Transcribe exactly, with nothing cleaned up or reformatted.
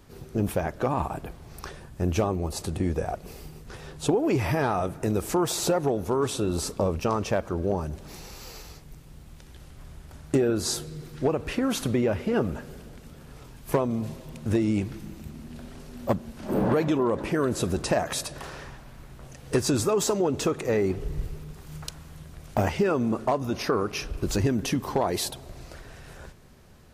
in fact, God. And John wants to do that. So what we have in the first several verses of John chapter one is what appears to be a hymn from the uh, regular appearance of the text. It's as though someone took a, a hymn of the church, it's a hymn to Christ,